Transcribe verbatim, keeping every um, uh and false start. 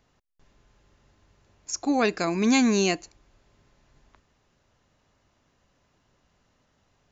сколько у меня нет